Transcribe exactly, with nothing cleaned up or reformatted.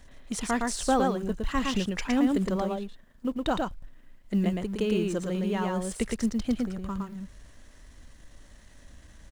his heart swelling with the passion of triumphant delight, looked up, and met the gaze of Lady Alice fixed intently upon him.